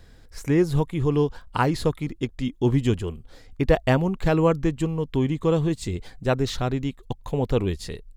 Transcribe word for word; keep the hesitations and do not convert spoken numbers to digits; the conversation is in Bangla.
স্লেজ হকি হল আইস হকির একটি অভিযোজন। এটা এমন খেলোয়াড়দের জন্য তৈরি করা হয়েছে, যাদের শারীরিক অক্ষমতা রয়েছে।